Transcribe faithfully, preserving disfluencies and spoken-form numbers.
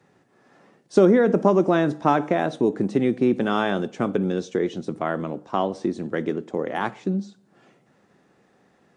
So here at the Public Lands Podcast, we'll continue to keep an eye on the Trump administration's environmental policies and regulatory actions.